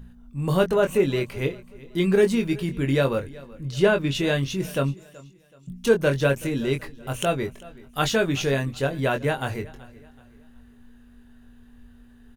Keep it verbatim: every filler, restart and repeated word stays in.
महत्वाचे लेख हे इंग्रजी विकिपीडियावर ज्या विषयांशी संबंधित उच्च दर्जाचे लेख असावेत अशा विषयांच्या याद्या आहेत.